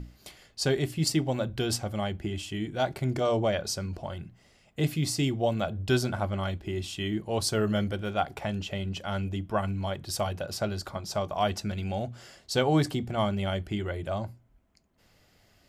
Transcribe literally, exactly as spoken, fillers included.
So if you see one that does have an I P issue, that can go away at some point. If you see one that doesn't have an I P issue, also remember that that can change and the brand might decide that sellers can't sell the item anymore. So always keep an eye on the I P radar.